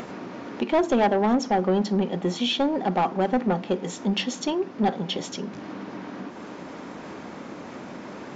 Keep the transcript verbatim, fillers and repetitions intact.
because they are the ones who are going to make a decision about whether the market is interesting, not interesting.